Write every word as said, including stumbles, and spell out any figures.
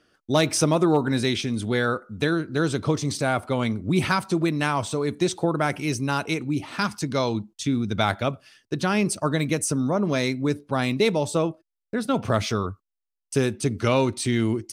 like some other organizations where there, there's a coaching staff going, we have to win now. So if this quarterback is not it, we have to go to the backup. The Giants are going to get some runway with Brian Daboll. So there's no pressure to, to go to,